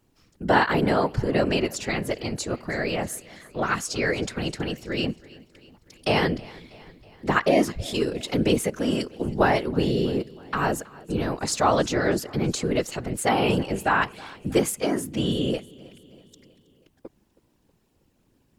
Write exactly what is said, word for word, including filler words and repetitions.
But I know Pluto made its transit into Aquarius last year in twenty twenty-three, and that is huge. And basically what we as, you know, astrologers and intuitives have been saying is that this is the